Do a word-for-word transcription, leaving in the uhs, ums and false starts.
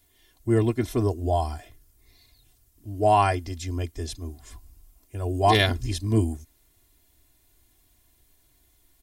We are looking for the why. Why did you make this move? You know, why yeah. this move?